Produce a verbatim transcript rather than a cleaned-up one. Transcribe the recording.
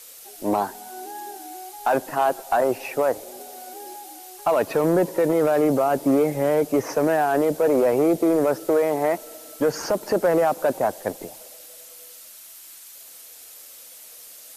मान अर्थात ऐश्वर्य। अब अचंभित करने वाली बात यह है कि समय आने पर यही तीन वस्तुएं हैं जो सबसे पहले आपका त्याग करती हैं।